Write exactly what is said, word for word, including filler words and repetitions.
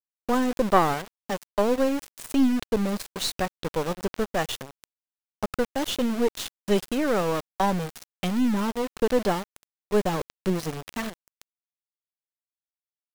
Why, the bar has always seemed the most respectable of the professions, a profession which the hero of almost any novel could adopt without losing caste.